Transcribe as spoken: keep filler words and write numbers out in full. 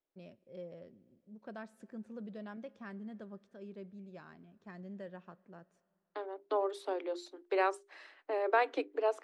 Hani, eee, bu kadar sıkıntılı bir dönemde kendine de vakit ayırabil yani. Kendini de rahatlat. Evet, doğru söylüyorsun. Biraz, eee, belki biraz